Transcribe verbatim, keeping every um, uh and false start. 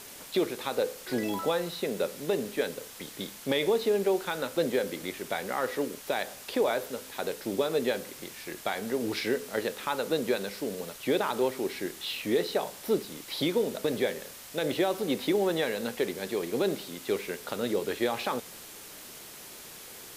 就是它的主观性的问卷的比例。美国新闻周刊呢，问卷比例是百分之二十五，在 Q S 呢，它的主观问卷比例是百分之五十，而且它的问卷的数目呢，绝大多数是学校自己提供的问卷人。那你学校自己提供问卷人呢，这里面就有一个问题，就是可能有的学校上